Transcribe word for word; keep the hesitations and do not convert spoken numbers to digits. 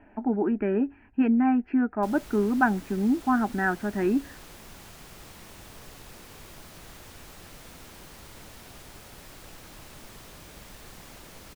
của Bộ Y tế, hiện nay chưa có bất cứ bằng chứng khoa học nào cho thấy